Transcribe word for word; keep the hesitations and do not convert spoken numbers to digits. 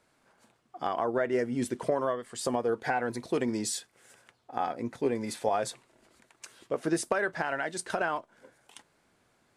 uh, already. I've used the corner of it for some other patterns, including these, uh, including these flies. But for this spider pattern, I just cut out